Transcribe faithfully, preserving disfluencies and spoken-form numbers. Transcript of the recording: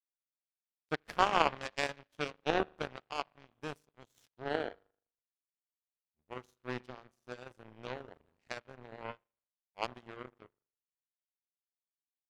to come and to open up this scroll. Verse three, John says, and no one in heaven or on the earth or